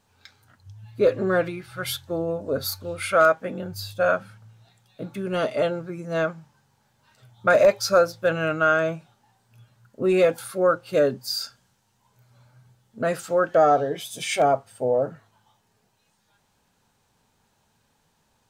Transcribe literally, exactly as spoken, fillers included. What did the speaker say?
getting ready for school with school shopping and stuff. I do not envy them. My ex-husband and I, we had four kids, my four daughters to shop for.